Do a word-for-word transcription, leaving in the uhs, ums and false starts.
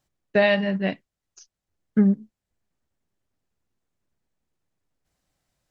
对对对，嗯。